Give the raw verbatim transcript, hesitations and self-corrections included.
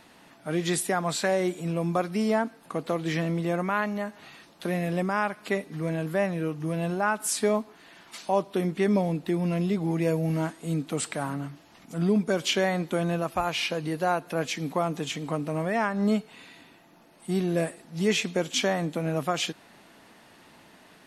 Registriamo sei in Lombardia, quattordici in Emilia Romagna, tre nelle Marche, due nel Veneto, due nel Lazio, otto in Piemonte, uno in Liguria e una in Toscana. L'uno per cento è nella fascia di età tra cinquanta e cinquantanove anni, il dieci per cento nella fascia